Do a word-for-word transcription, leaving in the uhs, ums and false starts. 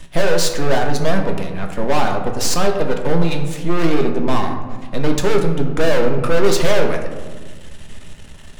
Harris drew out his map again after a while, but the sight of it only infuriated the mob, and they told him to go and curl his hair with it.